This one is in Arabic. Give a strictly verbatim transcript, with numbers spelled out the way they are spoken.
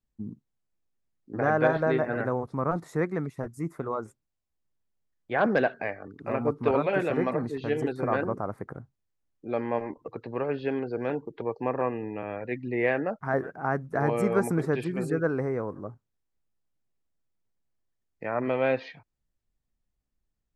ما لا لا بحبهاش لا ليه لا، انا؟ لو ما اتمرنتش رجل مش هتزيد في الوزن. يا عم لا يا عم، لو انا ما كنت والله اتمرنتش لما رجل رحت مش الجيم هتزيد في زمان، العضلات على فكرة. لما كنت بروح الجيم زمان كنت بتمرن آه، رجل ياما، هت- هت- هتزيد وما بس مش كنتش هتزيد الزيادة بزيد. اللي هي والله. يا عم ماشي.